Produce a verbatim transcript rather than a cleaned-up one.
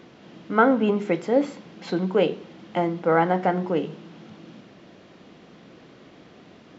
Mung Bean Fritters, Soon Kueh and Peranakan Kueh